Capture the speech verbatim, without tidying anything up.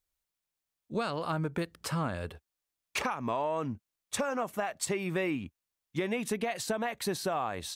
Well, I'm a bit tired. Come on, turn off that T V. You need to get some exercise.